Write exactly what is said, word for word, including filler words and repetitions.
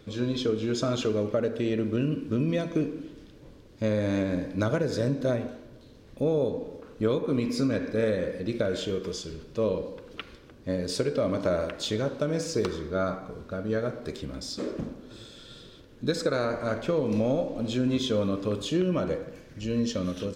じゅうに章じゅうさん章が置かれている 文, 文脈、えー、流れ全体をよく見つめて理解しようとすると、えー、それとはまた違ったメッセージが浮かび上がってきます。ですから今日もじゅうに章の途中までじゅうに章の途